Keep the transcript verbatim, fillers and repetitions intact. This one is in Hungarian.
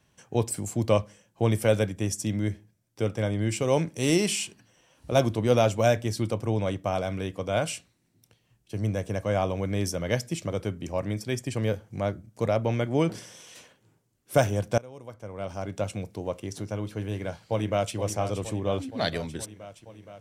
ott fut a Holmi Felderítés című történelmi műsorom, és a legutóbbi adásban elkészült a Prónai Pál emlékadás, úgyhogy mindenkinek ajánlom, hogy nézze meg ezt is, meg a többi harminc részt is, ami már korábban megvolt. Fehér terror vagy terror elhárítás mottóval készült el, úgyhogy végre Pali bácsival, Százados úrral. Nagyon biztos.